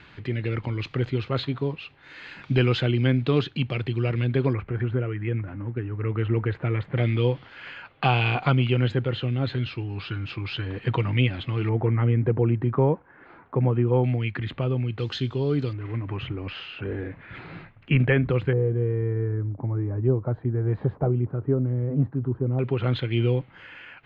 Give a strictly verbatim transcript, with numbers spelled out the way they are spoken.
que tiene que ver con los precios básicos de los alimentos y particularmente con los precios de la vivienda, ¿no? Que yo creo que es lo que está lastrando a, a millones de personas en sus, en sus eh, economías, ¿no? Y luego con un ambiente político, como digo, muy crispado, muy tóxico y donde, bueno, pues los eh, intentos de, de, como diría yo, casi de desestabilización eh, institucional, pues han seguido